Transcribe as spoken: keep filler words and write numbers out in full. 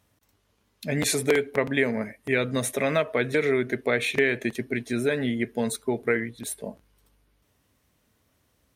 Они создают проблемы, и одна сторона поддерживает и поощряет эти притязания японского правительства.